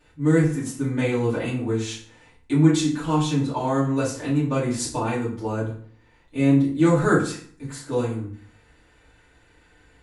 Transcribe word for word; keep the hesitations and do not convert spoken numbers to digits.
Mirth is the mail of anguish, in which it cautions arm lest anybody spy the blood, and "You're hurt!" exclaim.